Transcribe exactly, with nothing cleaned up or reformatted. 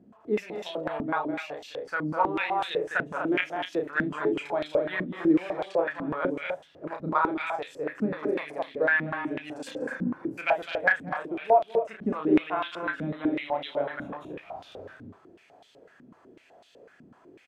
even for malnutrition. So why is it such a massive difference between what you always play with and what the mum acids are? Clearly it's got brain and the vegetarian acids. What particularly are you doing on your well nutrition?